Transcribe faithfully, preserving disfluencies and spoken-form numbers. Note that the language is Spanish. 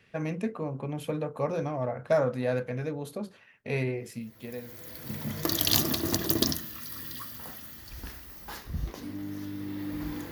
Realmente con, con un sueldo acorde, ¿no? Ahora, claro, ya depende de gustos. Eh, si quieres